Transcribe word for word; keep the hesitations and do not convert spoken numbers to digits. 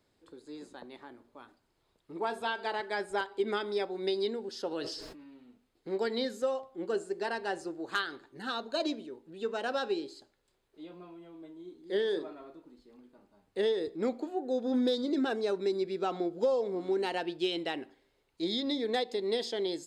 tuzizane hano kwanza ngo azagaragaza impamyabumenyi n'ubushobozi ngo nizo ngo zigaragaza ubuhanga. Ntabwo ari byo, ibyo barababesha. Iyo mpamyabumenyi yisobanura abadukurikiye muri kano kanya eh ni ukuvuga ubumenyi n'impamyabumenyi biba mu bwonko umuntu arabigendana. Iyi ni United Nations